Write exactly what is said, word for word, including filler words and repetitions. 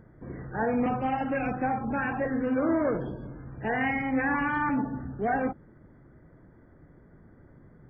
المطابع تطبع بالفلوس. أي نعم.